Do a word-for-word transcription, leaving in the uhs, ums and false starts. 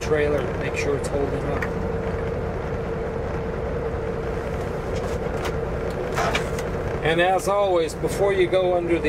trailer, make sure it's holding up. And as always, before you go under the